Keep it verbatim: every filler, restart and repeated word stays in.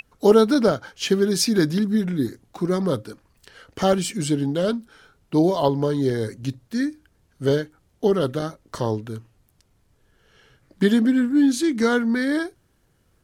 Orada da çevresiyle dil birliği kuramadı. Paris üzerinden Doğu Almanya'ya gitti ve orada kaldı. Birbirimizi görmeye